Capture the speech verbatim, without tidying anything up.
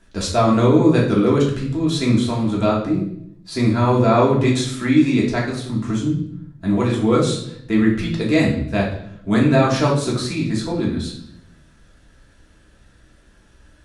Dost thou know that the lowest people sing songs about thee, sing how thou didst free the attackers from prison? And what is worse, they repeat again that when thou shalt succeed his holiness,